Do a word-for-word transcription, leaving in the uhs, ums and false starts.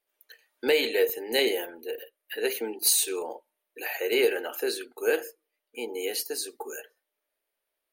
Ma yella tenna-am-d ad ak-m-d-tessu leḥrir neɣ tazewwart, ini-as tazewwart.